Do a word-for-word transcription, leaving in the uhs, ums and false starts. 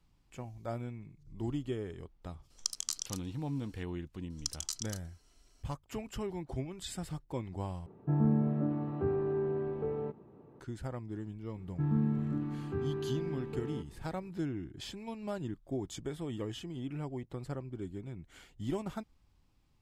저, 나는 놀이개였다. 저는 힘없는 배우일 뿐입니다. 네. 박종철 군 고문치사 사건과 그 사람들의 민주화운동. 이 긴 물결이 사람들 신문만 읽고 집에서 열심히 일을 하고 있던 사람들에게는 이런 한